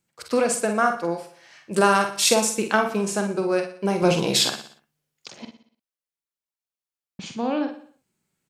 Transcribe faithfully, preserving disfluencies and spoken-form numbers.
Które z tematów dla Shasti Anfinsen były najważniejsze? Szmol